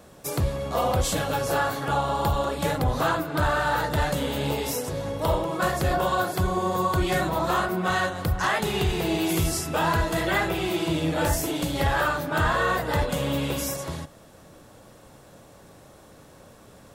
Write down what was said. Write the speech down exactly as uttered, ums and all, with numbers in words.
عاشق زهرای محمد علیست، قوت بازوی محمد علیست، بعد نبی وصی احمد